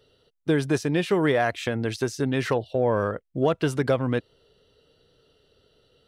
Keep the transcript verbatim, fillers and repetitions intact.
there's this initial reaction, there's this initial horror. What does the government